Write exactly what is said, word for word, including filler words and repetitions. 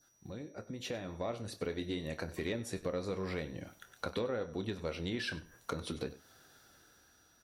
Мы отмечаем важность проведения конференции по разоружению, которая будет важнейшим консультативным